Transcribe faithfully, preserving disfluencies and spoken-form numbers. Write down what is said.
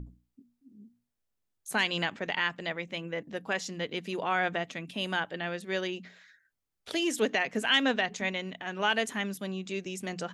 signing up for the app and everything, that the question that if you are a veteran came up, and I was really pleased with that because I'm a veteran, and, and a lot of times when you do these mental